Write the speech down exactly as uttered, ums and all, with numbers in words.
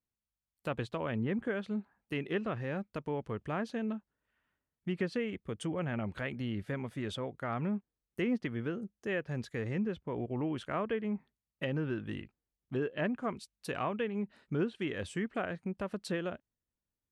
der består af en hjemkørsel. Det er en ældre herre, der bor på et plejecenter. Vi kan se på turen, han er omkring de femogfirs år gammel. Det eneste, vi ved, det er, at han skal hentes på urologisk afdeling. Andet ved vi ikke. Ved ankomst til afdelingen mødes vi af sygeplejersken, der fortæller,